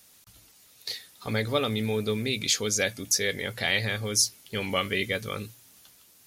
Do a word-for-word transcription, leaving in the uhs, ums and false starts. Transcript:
Ha meg valami módon mégis hozzá tudsz érni a kályhához, nyomban véged van.